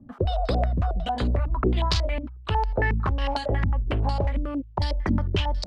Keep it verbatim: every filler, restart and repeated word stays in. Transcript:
But I'm broken hearted, but I like to party.